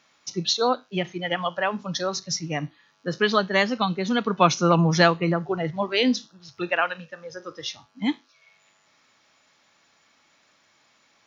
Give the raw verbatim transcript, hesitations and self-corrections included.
inscripció i afinarem el preu en funció dels que siguem. Després la Teresa, com que és una proposta del museu que ella el coneix molt bé, ens explicarà una mica més de tot això.